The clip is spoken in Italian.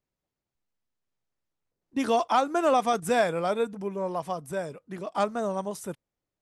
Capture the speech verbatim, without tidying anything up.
Dico, almeno la fa zero, la Red Bull non la fa zero. Dico, almeno la Monster.